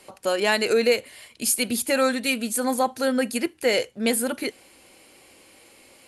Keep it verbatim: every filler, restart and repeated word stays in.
hatta. Yani öyle işte Bihter öldü diye vicdan azaplarına girip de mezarı